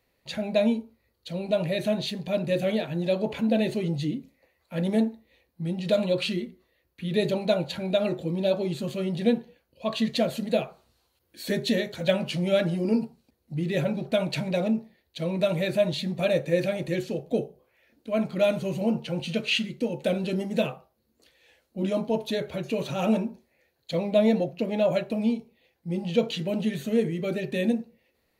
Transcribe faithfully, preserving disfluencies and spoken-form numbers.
창당이 정당 해산 심판 대상이 아니라고 판단해서인지 아니면 민주당 역시 비례정당 창당을 고민하고 있어서인지는 확실치 않습니다. 셋째, 가장 중요한 이유는 미래한국당 창당은 정당 해산 심판의 대상이 될 수 없고 또한 그러한 소송은 정치적 실익도 없다는 점입니다. 우리 헌법 제팔 조 사 항은 정당의 목적이나 활동이 민주적 기본 질서에 위반될 때에는